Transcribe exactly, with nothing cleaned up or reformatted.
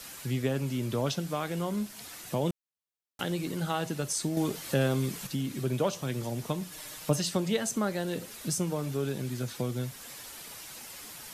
Wie werden die in Deutschland wahrgenommen? Bei uns einige Inhalte dazu, ähm, die über den deutschsprachigen Raum kommen. Was ich von dir erstmal gerne wissen wollen würde in dieser Folge: